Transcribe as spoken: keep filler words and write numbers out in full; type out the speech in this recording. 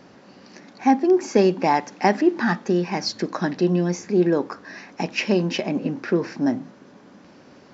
Having said that, every party has to continuously look at change and improvement.